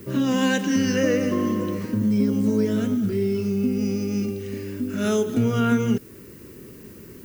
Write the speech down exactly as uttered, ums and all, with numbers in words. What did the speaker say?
hát lên niềm vui an bình hào quang.